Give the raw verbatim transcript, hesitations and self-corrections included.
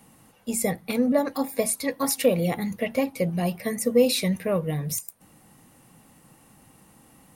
is an emblem of Western Australia and protected by conservation programs.